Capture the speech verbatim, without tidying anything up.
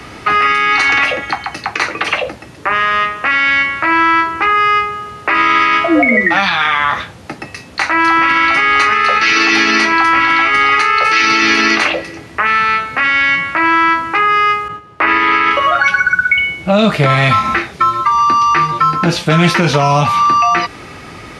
Okay, let's finish this off.